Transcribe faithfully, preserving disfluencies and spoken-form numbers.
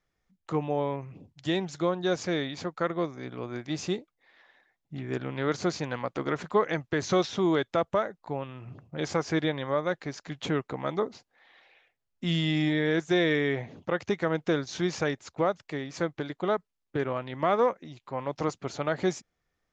como James Gunn ya se hizo cargo de lo de D C y del universo cinematográfico, empezó su etapa con esa serie animada que es Creature Commandos. Y es de prácticamente el Suicide Squad que hizo en película, pero animado y con otros personajes.